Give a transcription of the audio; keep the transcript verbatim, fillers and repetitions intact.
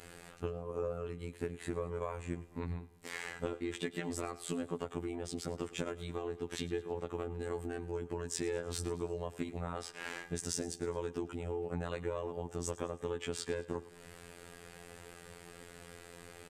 lidí, kterých si velmi vážím. Mm-hmm. Ještě k těm zrádcům jako takovým, já jsem se na to včera díval, je to příběh o takovém nerovném boji policie s drogovou mafií u nás. Vy jste se inspirovali tou knihou Nelegal od zakladatele české pro